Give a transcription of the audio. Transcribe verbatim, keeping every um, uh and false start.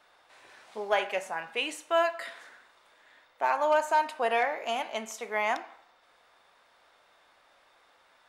Like us on Facebook. Follow us on Twitter and Instagram.